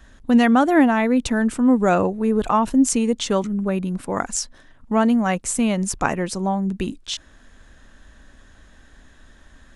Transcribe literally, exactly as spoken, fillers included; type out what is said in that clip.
When their mother and I returned from a row, we would often see the children waiting for us, running like sand spiders along the beach.